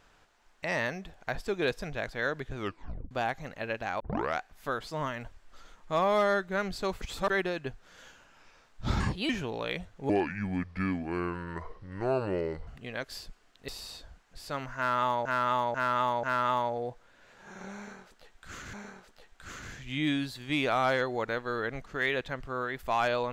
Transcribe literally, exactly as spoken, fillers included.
And I still get a syntax error because we'll back and edit out first line. Arg, I'm so frustrated. Usually, what you would do in normal Unix is somehow how how how use V I or whatever and create a temporary file and